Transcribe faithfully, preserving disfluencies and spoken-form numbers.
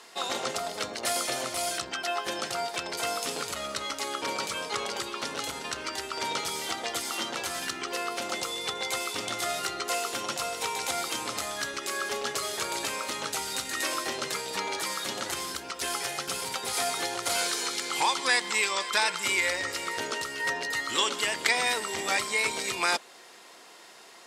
Di ọ̀tá díẹ̀ ló jẹ́ kẹ́rù ayé yìí máa.